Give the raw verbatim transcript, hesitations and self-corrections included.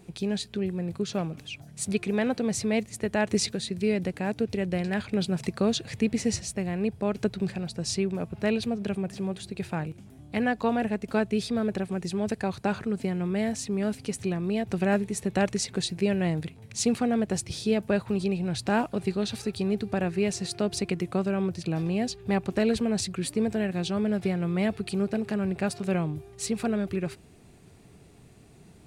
ανακοίνωση του λιμενικού σώματος. Συγκεκριμένα το μεσημέρι της Τετάρτης είκοσι δύο Νοεμβρίου, ο τριανταενάχρονος ναυτικός χτύπησε σε στεγανή πόρτα του μηχανοστασίου με αποτέλεσμα τον τραυματισμό του στο κεφάλι. Ένα ακόμα εργατικό ατύχημα με τραυματισμό δεκαοκτάχρονου διανομέα σημειώθηκε στη Λαμία το βράδυ της Τετάρτης είκοσι δύο Νοεμβρίου. Σύμφωνα με τα στοιχεία που έχουν γίνει γνωστά, ο οδηγός αυτοκινήτου παραβίασε στόπ σε κεντρικό δρόμο της Λαμίας με αποτέλεσμα να συγκρουστεί με τον εργαζόμενο διανομέα που κινούταν κανονικά στο δρόμο. Σύμφωνα με πληροφορίες.